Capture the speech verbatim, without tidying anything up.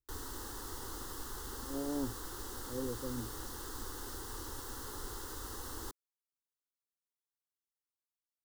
اه ايوه فاهم.